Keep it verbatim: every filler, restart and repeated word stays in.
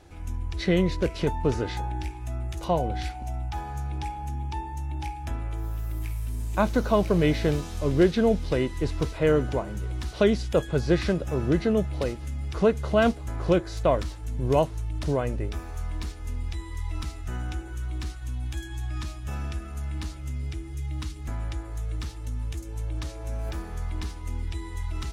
Change the tip position. Polish. After confirmation, original plate is prepared grinding. Place the positioned original plate. Click clamp, click start. Rough grinding.